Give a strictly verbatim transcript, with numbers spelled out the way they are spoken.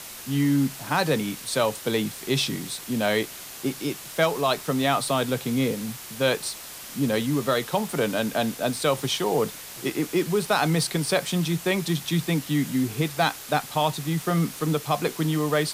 you had any self-belief issues. You know, it, it felt like from the outside looking in that, you know, you were very confident and, and, and self-assured. It, it, it was that a misconception, do you think? Do, do you think you, you hid that, that part of you from, from the public when you were racing?